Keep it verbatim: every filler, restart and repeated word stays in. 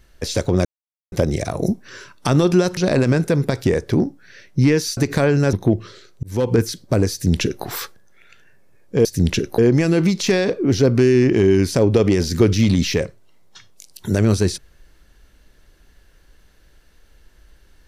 taką na Netanjahu. Ano dlatego, że elementem pakietu jest radykalna wobec Palestyńczyków. Palestyńczyków. Mianowicie, żeby Saudowie zgodzili się nawiązać